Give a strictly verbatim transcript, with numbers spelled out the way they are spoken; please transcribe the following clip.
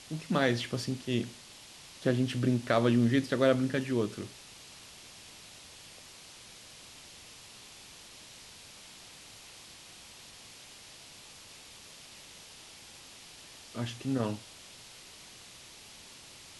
O que mais, tipo assim, que, que a gente brincava de um jeito e agora brinca de outro? Acho que não.